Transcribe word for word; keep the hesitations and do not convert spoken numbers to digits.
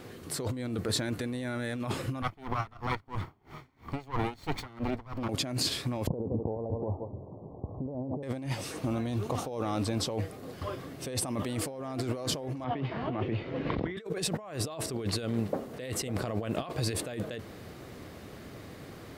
zog mich und patiënten niet en we hebben nog nog een paar life voor is voor je six hundred but no chance no for the goal even and I mean got four rounds in, so first time I've been four rounds as well, so I'm happy I'm happy. Were you a little bit surprised afterwards? Um, their team kind of went up as if they they